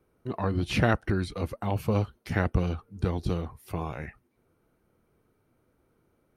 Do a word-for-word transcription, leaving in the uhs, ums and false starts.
are the chapters of Alpha, Kappa, Delta, Phi.